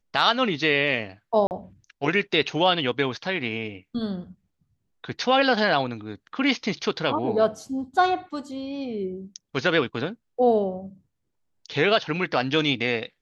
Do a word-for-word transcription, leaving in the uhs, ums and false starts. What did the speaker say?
나는 이제 어, 어릴 때 좋아하는 여배우 스타일이 응. 그 트와일라이트에 나오는 그 크리스틴 아, 야, 스튜어트라고 진짜 예쁘지. 여자 배우 있거든? 어, 걔가 젊을 때 완전히 내